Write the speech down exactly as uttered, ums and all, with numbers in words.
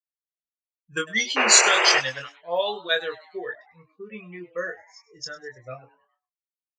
The reconstruction of an all-weather port, including new berths, is under development.